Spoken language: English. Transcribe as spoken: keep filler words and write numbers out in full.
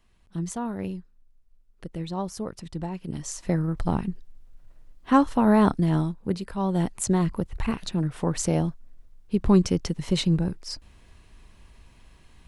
"I'm sorry, but there's all sorts of tobacconists," Farrah replied. "How far out, now, would you call that smack with the patch on her foresail?" He pointed to the fishing boats.